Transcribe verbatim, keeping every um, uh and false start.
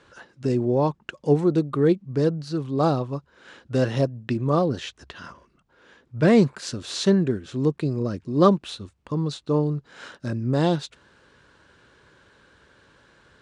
They walked over the great beds of lava that had demolished the town. Banks of cinders looking like lumps of pumice stone and massed